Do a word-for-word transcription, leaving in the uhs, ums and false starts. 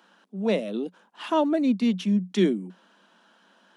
Well, how many did you do?